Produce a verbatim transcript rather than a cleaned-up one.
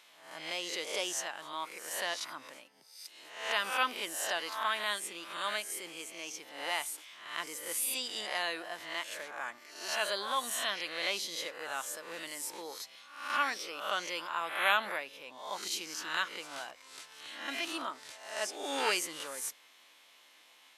a major data and market research company. Dan Frumkin studied finance and economics in his native U S and is the C E O of Metro Bank, which has a long-standing relationship with us at Women in Sport, currently funding our groundbreaking opportunity mapping work. And Vicky Monk, as always, enjoys